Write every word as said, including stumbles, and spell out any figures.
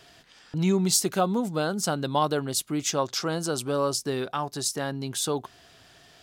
New mystical movements and the modern spiritual trends, as well as the outstanding so